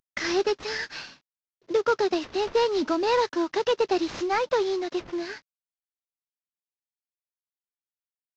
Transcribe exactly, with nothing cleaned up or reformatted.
楓ちゃん、どこかで先生にご迷惑をかけてたりしないといいのですが。